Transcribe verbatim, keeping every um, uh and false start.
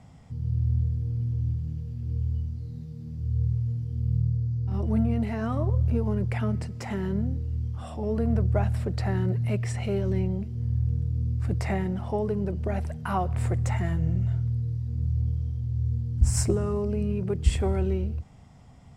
Uh, when you inhale, you want to count to ten, holding the breath for ten, exhaling for ten, holding the breath out for ten. Slowly but surely.